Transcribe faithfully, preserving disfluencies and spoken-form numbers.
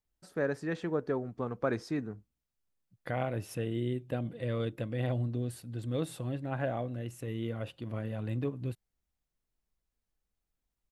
As férias, você já chegou a ter algum plano parecido? Cara, isso aí tam, é, também é um dos, dos meus sonhos, na real, né? Isso aí eu acho que vai além do, do